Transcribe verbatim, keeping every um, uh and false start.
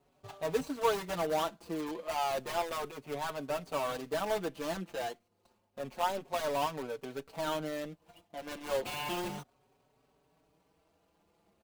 Now this is where you're going to want to uh, download, if you haven't done so already, download the jam track and try and play along with it. There's a count in, and then you'll choose